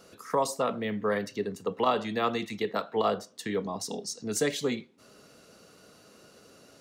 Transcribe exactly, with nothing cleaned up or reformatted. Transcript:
cross that membrane to get into the blood, you now need to get that blood to your muscles. And it's actually